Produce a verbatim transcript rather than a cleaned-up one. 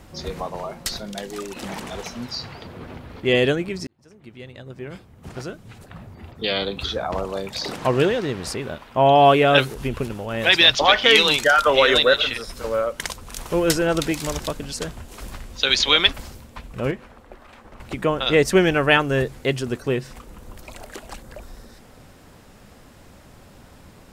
See, by the way, so maybe you can make medicines. Yeah, it only gives you, it doesn't give you any aloe vera, does it? Yeah, it gives you aloe leaves. Oh really? I didn't even see that. Oh yeah, I've um, been putting them away. Maybe that's for healing. I can't gather while your weapons are still out. Oh, there's another big motherfucker just there. So we're swimming? No. Keep going. Oh. Yeah, swimming around the edge of the cliff.